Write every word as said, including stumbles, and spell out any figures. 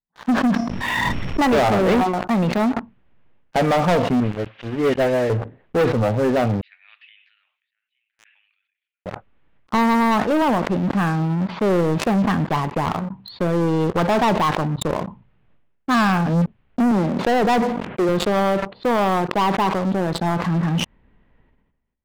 那你可以，哎，你说，还蛮好奇你的职业大概为什么会让你想要听这种哦，因为我平常是线上家教，所以我都在家工作。那嗯，所以我在比如说做家教工作的时候，常常